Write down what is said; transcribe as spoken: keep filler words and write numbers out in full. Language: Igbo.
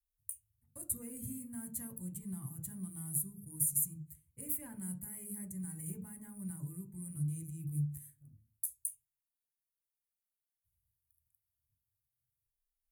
Otu ehi na-acha oji na ọcha nọ n'azụ ukwu osisi. Efi a na-ata ahịhịa dị n'ala ebe anyanwụ na urukpuru nọ n'eluigwe.